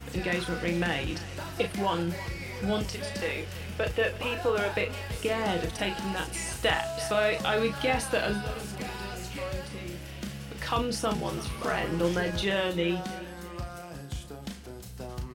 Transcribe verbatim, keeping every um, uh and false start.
engagement ring made if one wanted to, but that people are a bit scared of taking that step. So I, I would guess that a lot of women trying to become someone's friend on their journey